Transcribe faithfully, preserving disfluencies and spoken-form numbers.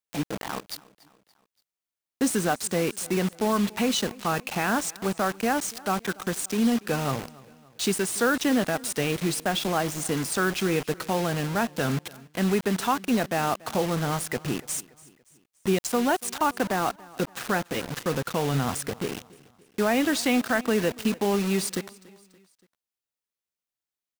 and without. This is Upstate's The Informed Patient podcast with our guest, Doctor Christina Go. She's a surgeon at Upstate who specializes in surgery of the colon and rectum, and we've been talking about colonoscopies. So let's talk about the prepping for the colonoscopy. Do I understand correctly that people used to